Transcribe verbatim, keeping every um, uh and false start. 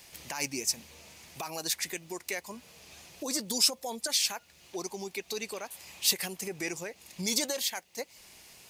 দায় দিয়েছেন। বাংলাদেশ ক্রিকেট বোর্ডকে এখন ওই যে দুশো পঞ্চাশ ষাট ওরকম উইকেট তৈরি করা, সেখান থেকে বের হয়ে নিজেদের স্বার্থে